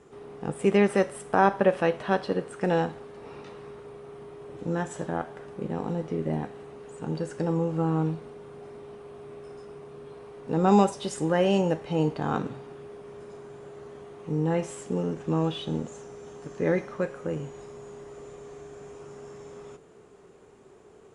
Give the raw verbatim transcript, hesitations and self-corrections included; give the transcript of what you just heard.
Now see, there's that spot, but if I touch it, it's going to mess it up. We don't want to do that. So I'm just going to move on. And I'm almost just laying the paint on. In nice smooth motions, but very quickly.